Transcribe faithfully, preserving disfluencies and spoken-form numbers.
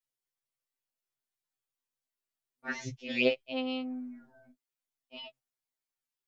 Aquí en, en